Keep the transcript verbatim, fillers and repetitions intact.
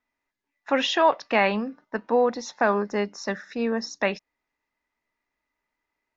For a short game, the board is folded so fewer spaces.